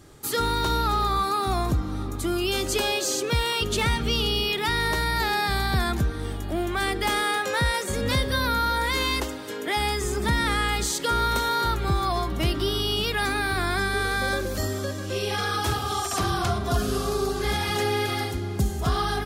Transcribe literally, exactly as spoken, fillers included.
توی چشم کویرم اومدم از نگاهت رزق عشقامو بگیرم. بیا با قلونه